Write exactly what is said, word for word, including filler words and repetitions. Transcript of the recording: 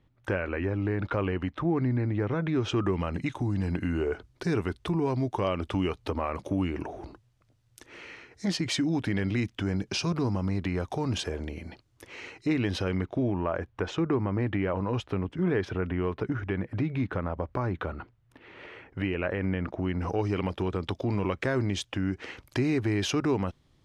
Täällä jälleen Kalevi Tuoninen ja Radio Sodoman ikuinen yö. Tervetuloa mukaan tuijottamaan kuiluun. Ensiksi uutinen liittyen Sodoma Media-konserniin. Eilen saimme kuulla, että Sodoma Media on ostanut Yleisradiolta yhden digikanavapaikan. Vielä ennen kuin ohjelmatuotanto kunnolla käynnistyy, T V Sodoma